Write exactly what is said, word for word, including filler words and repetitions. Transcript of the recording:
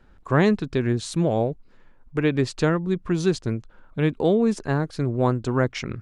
Granted, it is small, but it is terribly persistent, and it always acts in one direction.